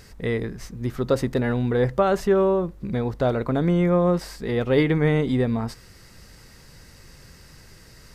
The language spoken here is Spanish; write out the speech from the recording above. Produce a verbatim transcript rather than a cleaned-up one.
Eh, disfruto así tener un breve espacio, me gusta hablar con amigos, eh, reírme y demás.